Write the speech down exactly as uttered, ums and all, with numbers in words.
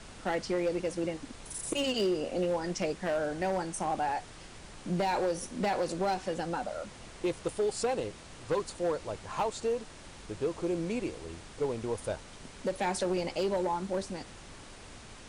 criteria because we didn't see anyone take her. No one saw that. That was that was rough as a mother. If the full Senate votes for it like the House did, the bill could immediately go into effect. The faster we enable law enforcement